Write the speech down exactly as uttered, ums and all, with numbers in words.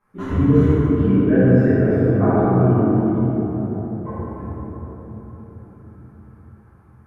Il primo Gilbert si è trasformato in un uomo di luna.